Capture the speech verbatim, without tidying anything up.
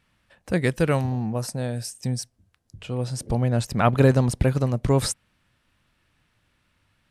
Tak Ethereum vlastne s tým, čo vlastne spomínaš, s tým upgradeom, s prechodom na Proof